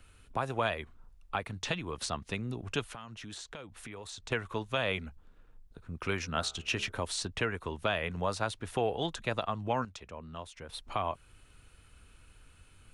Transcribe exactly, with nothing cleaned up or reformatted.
By the way, I can tell you of something that would have found you scope for your satirical vein. The conclusion as to Chichikov's satirical vein was, as before, altogether unwarranted on Nozdrev's part.